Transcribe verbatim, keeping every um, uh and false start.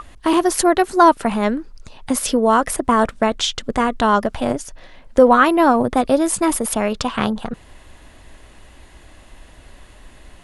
I have a sort of love for him, as he walks about wretched with that dog of his, though I know that it is necessary to hang him.